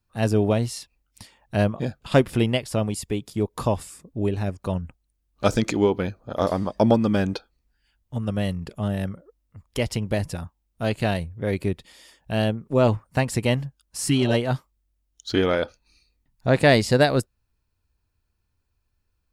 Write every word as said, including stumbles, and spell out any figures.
as always. Um, yeah. Hopefully next time we speak, your cough will have gone. I think it will be. I, I'm I'm on the mend. On the mend. I am getting better. Okay, very good. Um, well, thanks again. See you later. See you later. Okay, so that was